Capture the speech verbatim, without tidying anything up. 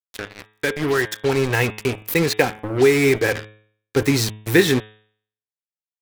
in February twenty nineteen. Things got way better. But these visions